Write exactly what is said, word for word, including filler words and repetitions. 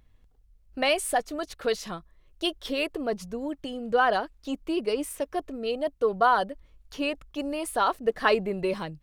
ਮੈਂ ਸੱਚਮੁੱਚ ਖੁਸ਼ ਹਾਂ ਕਿ ਖੇਤ ਮਜ਼ਦੂਰ ਟੀਮ ਦੁਆਰਾ ਕੀਤੀ ਗਈ ਸਖ਼ਤ ਮਿਹਨਤ ਤੋਂ ਬਾਅਦ ਖੇਤ ਕਿੰਨੇ ਸਾਫ਼ ਦਿਖਾਈ ਦਿੰਦੇ ਹਨ।